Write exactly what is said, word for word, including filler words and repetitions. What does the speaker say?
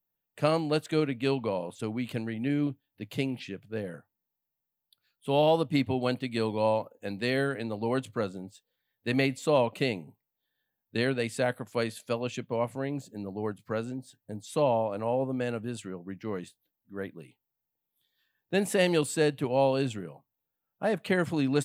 Come, let's go to Gilgal so we can renew the kingship there. So all the people went to Gilgal, and there in the Lord's presence, they made Saul king. There they sacrificed fellowship offerings in the Lord's presence, and Saul and all the men of Israel rejoiced greatly. Then Samuel said to all Israel, I have carefully listened